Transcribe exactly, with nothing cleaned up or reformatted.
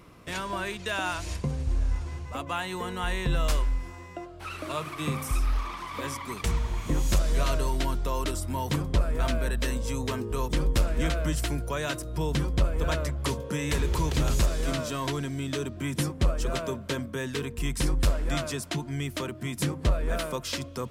Ẹ̀yin ọmọ yìí dáa, bàbá yín wọnú ayé lọ. Updates, let's go. Y'all don't want all the smoke. I'm better than you, I'm dope. You preach from choir to pope. Tobati go pay the cope. Kim Jong-un and me load the beat. Choco to bembe load the kicks. D Js put me for the beat. I fuck shit up.